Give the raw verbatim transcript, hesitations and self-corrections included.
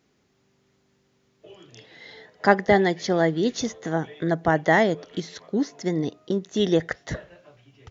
когда на человечество нападает искусственный интеллект